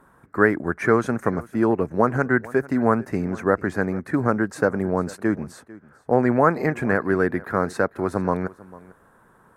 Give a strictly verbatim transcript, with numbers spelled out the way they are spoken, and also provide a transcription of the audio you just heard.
Great were chosen from a field of one hundred fifty-one teams representing two hundred seventy-one students. Only one internet-related concept was among them.